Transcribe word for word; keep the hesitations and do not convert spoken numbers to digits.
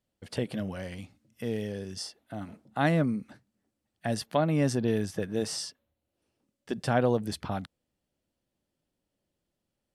I've taken away is um, I am, as funny as it is that this, the title of this podcast